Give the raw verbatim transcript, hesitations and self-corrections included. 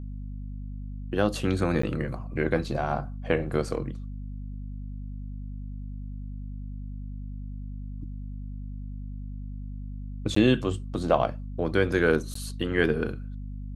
比较轻松一点的音乐嘛，我觉得跟其他黑人歌手比。我其实不不知道哎，我对这个音乐的